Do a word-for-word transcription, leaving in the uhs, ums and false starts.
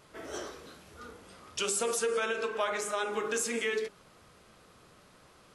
जो सबसे पहले तो पाकिस्तान को डिसएंगेज